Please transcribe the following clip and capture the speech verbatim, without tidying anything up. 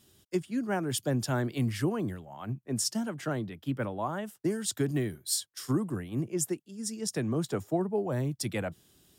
If you'd rather spend time enjoying your lawn instead of trying to keep it alive, there's good news. TruGreen is the easiest and most affordable way to get a